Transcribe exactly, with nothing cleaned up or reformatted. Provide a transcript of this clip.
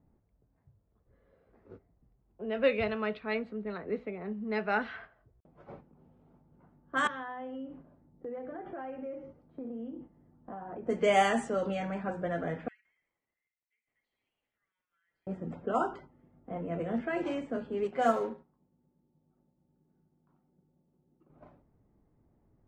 Never again am I trying something like this again. Never. Hi. So we are going to try this chili. Uh, it's a dare, so me and my husband are going to try it. It's a plot. And yeah, we're going to try this. So here we go.